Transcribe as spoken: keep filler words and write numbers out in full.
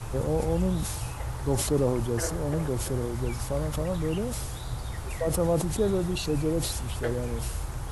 E, o onun doktora hocası, onun doktora hocası falan falan böyle matematikte böyle bir şecere çizmişler yani.